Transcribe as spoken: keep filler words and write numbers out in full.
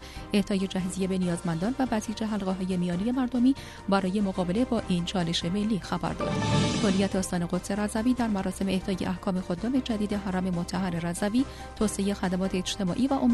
احتیاج جهیزیه به نیازمندان و بسیج حلقه‌های میانی مردمی برای مقابله با این چالش ملی خبر داد. کلیت آستان قدس رضوی در مراسم اهدای احکام خدام جدید حرم مطهر رضوی، توسعه خدمات اجتماعی و